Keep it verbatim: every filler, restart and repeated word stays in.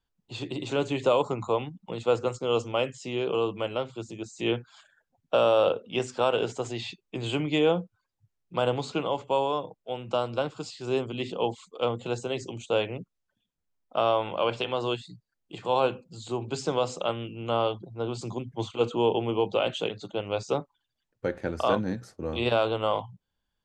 Ich ich ich will natürlich da auch hinkommen und ich weiß ganz genau, dass mein Ziel oder mein langfristiges Ziel äh, jetzt gerade ist, dass ich ins Gym gehe, meine Muskeln aufbaue und dann langfristig gesehen will ich auf ähm, Calisthenics umsteigen. Ähm, aber ich denke mal so, ich, ich brauche halt so ein bisschen was an einer, einer gewissen Grundmuskulatur, um überhaupt da einsteigen zu können, weißt du? Bei Ähm, Calisthenics, oder? ja, genau.